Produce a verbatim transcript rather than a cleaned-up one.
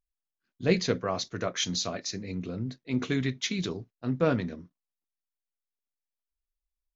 Later brass production sites in England included Cheadle and Birmingham.